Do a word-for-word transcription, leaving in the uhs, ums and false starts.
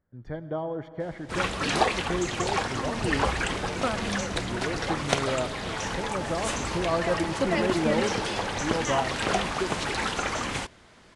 And ten dollars cash or check for the page for Columbia. You're listing your uh, payments off to R W C Radio. Field by